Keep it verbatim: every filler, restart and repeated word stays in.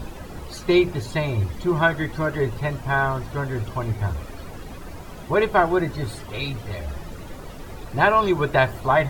stayed the same, two hundred, two hundred ten pounds, two hundred twenty pounds? What if I would have just stayed there? Not only would that flight